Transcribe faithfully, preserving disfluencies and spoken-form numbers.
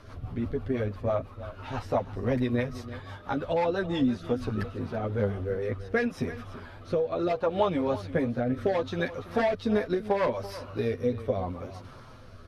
be prepared for HACCP readiness, and all of these facilities are very, very expensive. So a lot of money was spent, and fortunate, fortunately for us, the egg farmers,